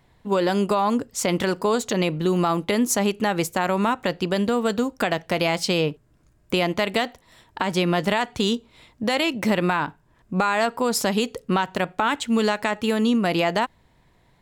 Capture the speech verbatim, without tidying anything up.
વોલંગોંગ, central cost અને blue mountain સહિતના વિસ્તારોમાં પ્રતિબંધો વધુ કડક કર્યા છે. તે અંતર્ગત આજે મધરાતથી દરેક ઘરમાં બાળકો સહિત માત્ર પાંચ મુલાકાતીઓની મર્યાદા